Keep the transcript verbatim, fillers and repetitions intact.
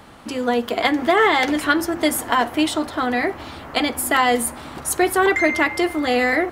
do like it. And then it comes with this uh, facial toner, and it says spritz on a protective layer